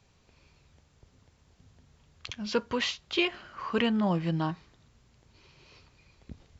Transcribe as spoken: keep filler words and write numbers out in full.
запусти хреновина